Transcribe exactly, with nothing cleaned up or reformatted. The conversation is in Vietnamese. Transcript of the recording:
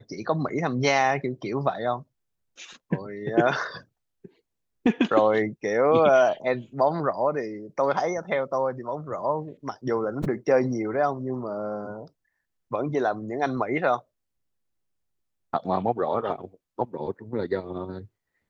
chỉ có Mỹ tham gia kiểu kiểu vậy không? Rồi uh, rồi kiểu uh, em bóng rổ thì tôi thấy theo tôi thì bóng rổ mặc dù là nó được chơi nhiều đấy không, nhưng mà vẫn chỉ là những anh Mỹ thôi. Thật mà bóng rổ là bóng rổ cũng là do